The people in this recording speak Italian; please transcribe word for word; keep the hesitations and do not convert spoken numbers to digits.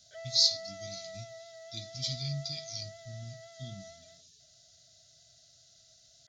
mix di brani del precedente album omonimo.